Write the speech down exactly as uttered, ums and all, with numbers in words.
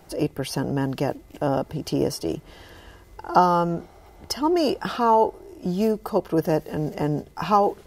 eight percent of men get uh, P T S D. Um, tell me how you coped with it and, and how